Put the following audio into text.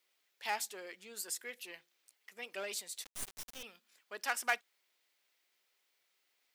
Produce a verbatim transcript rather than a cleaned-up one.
pastor used the scripture, I think Galatians two sixteen, where it talks about